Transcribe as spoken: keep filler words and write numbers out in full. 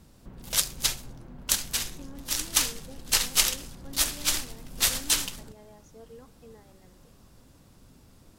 Simultáneamente, Garfield volvería a negar que ya no dejaría de hacerlo en adelante.